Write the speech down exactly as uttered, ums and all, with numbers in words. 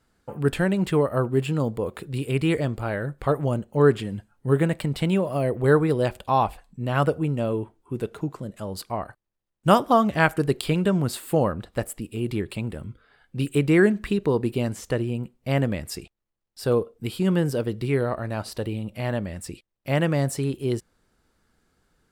Returning to our original book, The Aedir Empire, Part one, Origin, we're going to continue our, where we left off now that we know who the Cuchulainn elves are. Not long after the kingdom was formed, that's the Aedir kingdom, the Aediran people began studying animancy. So the humans of Aedir are now studying animancy. Animancy is